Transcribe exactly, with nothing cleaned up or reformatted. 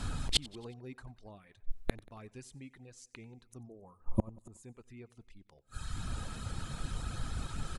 He willingly complied, and by this meekness gained the more on the sympathy of the people.